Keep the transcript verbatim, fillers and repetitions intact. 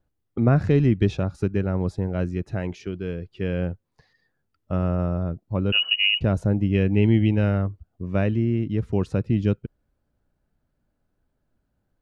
من خیلی به شخص دلم واسه این قضیه تنگ شده که حالا که اصلا دیگه نمیبینم، ولی یه فرصتی ایجاد